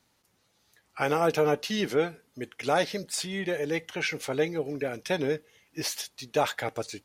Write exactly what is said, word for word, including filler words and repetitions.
Eine Alternative mit gleichem Ziel der elektrischen Verlängerung der Antenne ist die Dachkapazität.